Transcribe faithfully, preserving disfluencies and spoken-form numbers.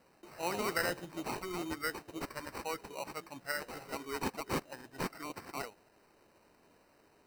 all universities, including universities, can afford to offer comparative language subjects as a discrete field.